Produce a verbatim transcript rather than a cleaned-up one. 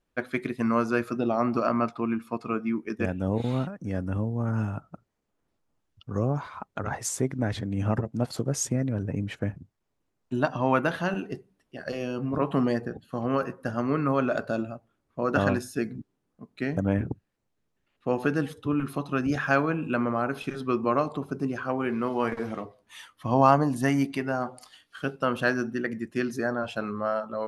لك فكرة إن هو إزاي فضل عنده أمل طول الفترة دي وقدر. يعني هو يعني هو راح راح السجن عشان يهرب نفسه بس يعني، ولا ايه؟ مش فاهم. لا، هو دخل ات... يعني مراته ماتت فهو اتهموه إن هو اللي قتلها، فهو دخل اه، السجن. أوكي. تمام. فهو فضل في طول الفترة دي يحاول، لما معرفش يثبت براءته فضل يحاول إن هو يهرب. فهو عامل زي كده خطة، مش عايز أديلك ديتيلز يعني عشان ما لو